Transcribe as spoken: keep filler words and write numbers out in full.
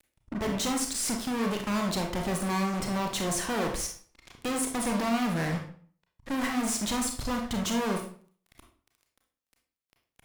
but just secure the object of his long tumultuous hopes, is as a diver who has just plucked a jewel